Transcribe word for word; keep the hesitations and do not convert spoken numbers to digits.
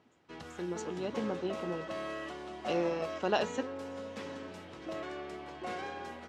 في المسؤوليات المادية كمان. آآ فلأ الست